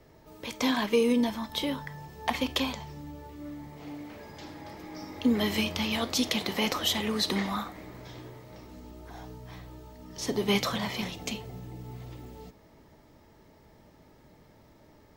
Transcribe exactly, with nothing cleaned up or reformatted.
Peter avait eu une aventure avec elle. Il m'avait d'ailleurs dit qu'elle devait être jalouse de moi. Ça devait être la vérité.